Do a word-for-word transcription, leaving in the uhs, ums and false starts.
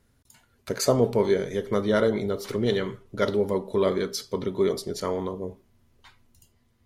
Tak samo powie, jak nad jarem i nad strumieniem, gardłował kulawiec, podrygując niecałą nogą.